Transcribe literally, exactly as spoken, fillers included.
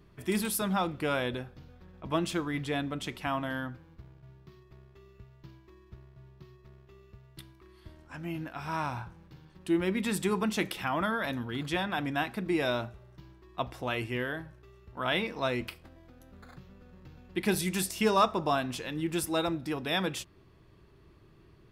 If these are somehow good, a bunch of regen, bunch of counter. I mean, ah. Do we maybe just do a bunch of counter and regen? I mean, that could be a, a play here, right? Like, because you just heal up a bunch and you just let them deal damage.